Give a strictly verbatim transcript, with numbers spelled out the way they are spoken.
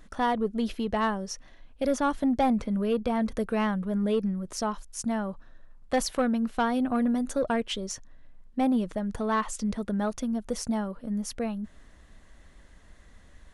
clad with leafy boughs, it is often bent and weighed down to the ground when laden with soft snow, thus forming fine ornamental arches, many of them to last until the melting of the snow in the spring.